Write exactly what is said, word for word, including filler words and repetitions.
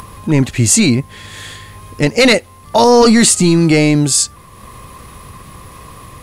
named P C, and in it, all your Steam games